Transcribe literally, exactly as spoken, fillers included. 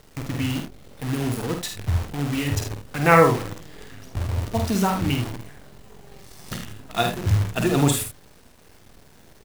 to be a no vote, albeit a narrow one. What does that mean? I, I think the most